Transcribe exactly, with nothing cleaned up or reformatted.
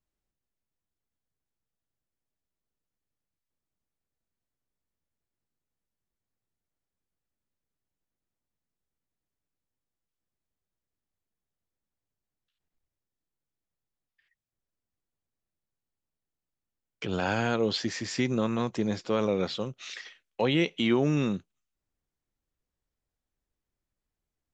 Claro, sí, sí, sí, no, no, tienes toda la razón. Oye, y un,